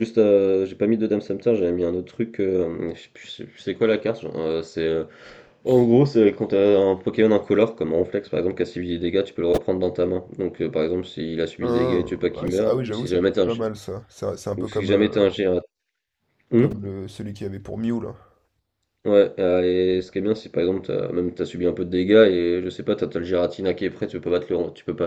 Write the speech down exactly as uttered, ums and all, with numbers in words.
Juste, euh, j'ai pas mis de Dame Sumter, j'avais mis un autre truc. Euh, je sais plus c'est c'est quoi la carte. Genre, euh, c'est euh, en gros, c'est quand t'as un Pokémon incolore comme Ronflex par exemple qui a subi des dégâts, tu peux le reprendre dans ta main. Donc euh, par exemple, s'il a subi des dégâts et Ah, tu veux pas qu'il ouais, ça- ah meure, oui, ou j'avoue, si ça peut jamais t'as être un, pas mal ça. C'est c'est un ou peu si comme, jamais t'as euh, un Gyarados. comme le, celui qu'il y avait pour Mew là. Ouais, euh, et ce qui est bien, c'est par exemple, t'as, même t'as subi un peu de dégâts et je sais pas, t'as t'as le Giratina qui est prêt, tu peux pas battre le, tu peux pas